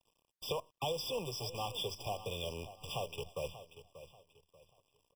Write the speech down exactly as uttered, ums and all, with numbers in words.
So I assume this is not just happening in Kharkiv, but